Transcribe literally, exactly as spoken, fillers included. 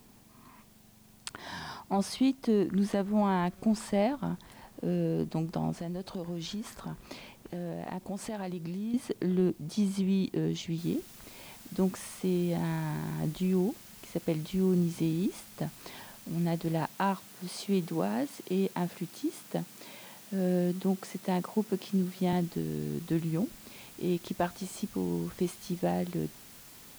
Ensuite, nous avons un concert, euh, donc dans un autre registre, euh, un concert à l'église le dix-huit juillet. Donc c'est un duo qui s'appelle Duo Niséiste. On a de la harpe suédoise et un flûtiste. Euh, donc c'est un groupe qui nous vient de, de Lyon et qui participe au festival